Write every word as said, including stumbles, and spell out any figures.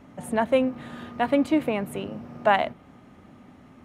It's nothing, nothing too fancy, but